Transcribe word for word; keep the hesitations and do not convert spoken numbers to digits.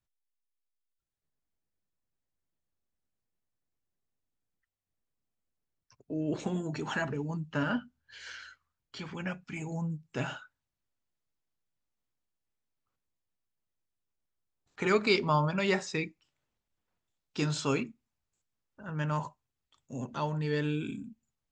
Uh, qué buena pregunta. ¿Eh? Qué buena pregunta. Creo que más o menos ya sé quién soy, al menos u- a un nivel